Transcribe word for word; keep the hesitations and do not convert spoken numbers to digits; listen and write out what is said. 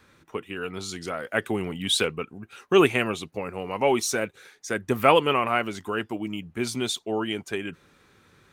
put here, and this is exactly echoing what you said, but really hammers the point home. I've always said, said development on Hive is great, but we need business-orientated